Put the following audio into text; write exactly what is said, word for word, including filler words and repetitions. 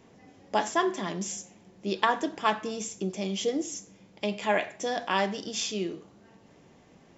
but sometimes the other party's intentions and character are the issue